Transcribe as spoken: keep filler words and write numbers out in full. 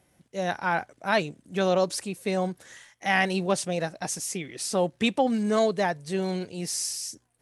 uh, uh, I Jodorowsky film, and it was made as, as a series. So people know that Dune is